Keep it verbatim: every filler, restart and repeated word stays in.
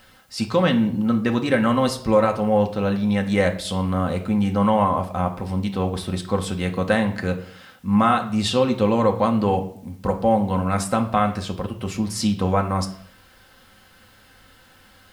Siccome non, devo dire non ho esplorato molto la linea di Epson e quindi non ho a- approfondito questo discorso di EcoTank, ma di solito loro quando propongono una stampante, soprattutto sul sito, vanno a